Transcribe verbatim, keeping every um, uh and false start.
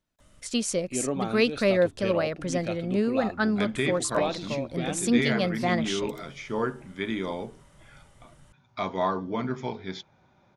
sixty-six, the great crater of Kilauea presented a new and unlooked-for spectacle in the sinking and vanishing. A short video of our wonderful history.